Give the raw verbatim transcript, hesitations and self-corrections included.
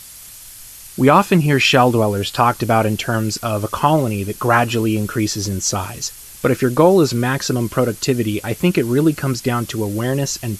We often hear shell dwellers talked about in terms of a colony that gradually increases in size. But if your goal is maximum productivity, I think it really comes down to awareness and